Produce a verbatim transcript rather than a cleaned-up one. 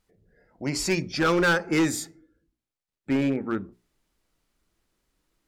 We see Jonah is being rebuked.